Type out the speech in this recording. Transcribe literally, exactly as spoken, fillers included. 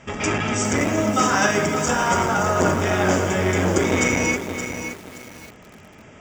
Steal my guitar, yeah, baby.